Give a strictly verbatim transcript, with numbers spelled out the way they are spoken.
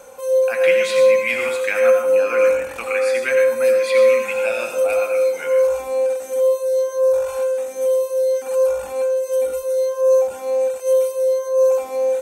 Aquellos individuos que han apoyado el evento reciben una edición limitada dorada del juego.